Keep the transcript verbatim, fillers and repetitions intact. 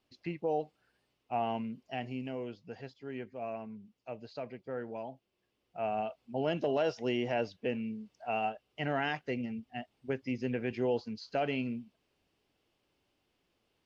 people, um, and he knows the history of um, of the subject very well. Uh, Melinda Leslie has been uh, interacting in, uh, with these individuals and studying